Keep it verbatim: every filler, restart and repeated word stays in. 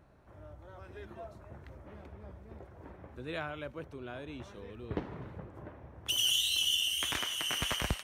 Más lejos. Tendrías que haberle puesto un ladrillo, boludo.